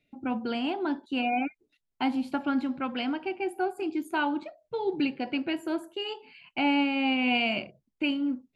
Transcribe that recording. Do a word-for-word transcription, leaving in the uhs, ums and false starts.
um problema que é a gente está falando de um problema que é questão, assim, de saúde pública. Tem pessoas que, eh, têm